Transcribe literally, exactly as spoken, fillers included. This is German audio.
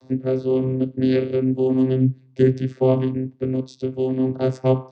In Personen mit mehreren Wohnungen gilt die vorwiegend benutzte Wohnung als Haupt